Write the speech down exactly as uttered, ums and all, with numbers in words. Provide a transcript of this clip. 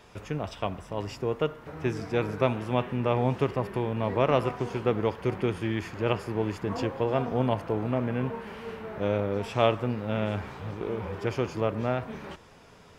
Üçün açqanбыз. Ал иштеп атат. Тез жардам кызматында он төрт автобусуна бар. Азыркы учурда бирок төртөөсү жараксыз болуп иштен чыгып калган. он автобусуна менен шаардын жашоочуларына